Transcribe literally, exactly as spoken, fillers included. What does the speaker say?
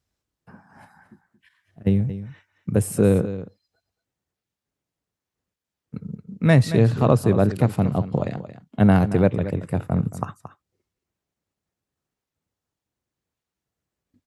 ايوه. بس ماشي خلاص، يبقى الكفن اقوى يعني، انا هعتبر لك الكفن صح.